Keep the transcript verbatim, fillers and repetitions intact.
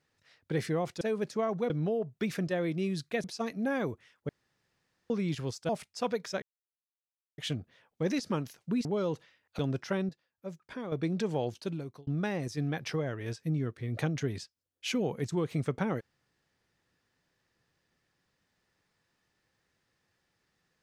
But if you're off to over to our web, more beef and dairy news, get website now, where all the usual stuff, topic section, where this month we see the world on the trend of power being devolved to local mayors in metro areas in European countries. Sure, it's working for Paris.